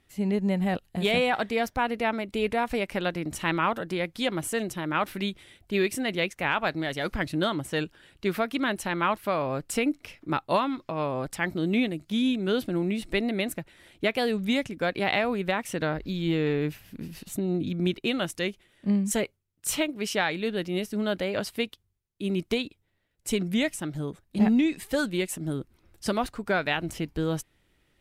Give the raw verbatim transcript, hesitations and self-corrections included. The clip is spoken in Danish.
til nitten komma fem. Altså. Ja, ja, og det er også bare det der med, det er derfor, jeg kalder det en time-out, og det jeg giver mig selv en time-out, fordi det er jo ikke sådan, at jeg ikke skal arbejde mere. Altså, jeg har jo ikke pensioneret mig selv. Det er jo for at give mig en time-out for at tænke mig om, og tanke noget ny energi, mødes med nogle nye spændende mennesker. Jeg gad jo virkelig godt, jeg er jo iværksætter i, øh, sådan i mit inderste, ikke? Mm. Så tænk, hvis jeg i løbet af de næste hundrede dage også fik en idé til en virksomhed, en ja. ny, fed virksomhed, som også kunne gøre verden til et bedre sted.